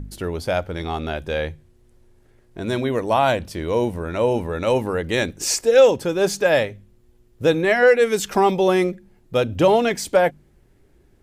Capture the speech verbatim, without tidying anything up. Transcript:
was happening on that day. And then we were lied to over and over and over again. Still to this day, the narrative is crumbling, but don't expect